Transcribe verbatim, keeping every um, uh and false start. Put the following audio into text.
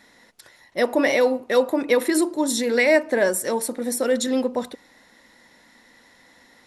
Eu, come- eu, eu, come- eu fiz o curso de letras, eu sou professora de língua portuguesa.